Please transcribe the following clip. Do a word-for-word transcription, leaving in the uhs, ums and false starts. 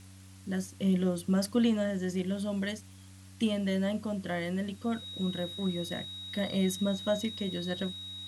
Las, eh, los masculinos, es decir, los hombres, tienden a encontrar en el licor un refugio, o sea, ca- es más fácil que ellos se refugian